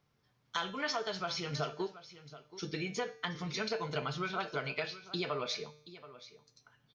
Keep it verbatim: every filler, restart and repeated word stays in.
Algunes altres versions del cub s'utilitzen en funcions de contramesures electròniques i avaluació.